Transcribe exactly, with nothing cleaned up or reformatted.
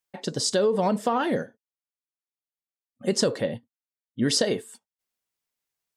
to the stove on fire. It's okay. You're safe.